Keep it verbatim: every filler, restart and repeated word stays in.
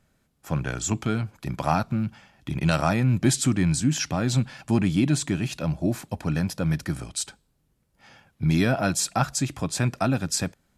Von der Suppe, dem Braten, den Innereien bis zu den Süßspeisen wurde jedes Gericht am Hof opulent damit gewürzt. Mehr als achtzig Prozent aller Rezepte